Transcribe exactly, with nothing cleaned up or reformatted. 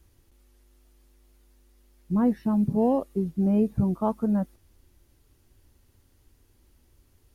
My shampoo is made from coconut.